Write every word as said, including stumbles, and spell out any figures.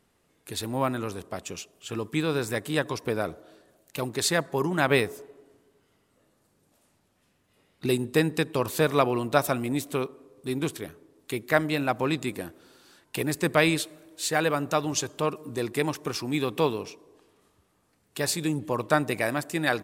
que se muevan en los despachos. Se lo pido desde aquí a Cospedal, que aunque sea por una vez, le intente torcer la voluntad al ministro de Industria, que cambien la política, que en este país se ha levantado un sector del que hemos presumido todos, que ha sido importante, que además tiene al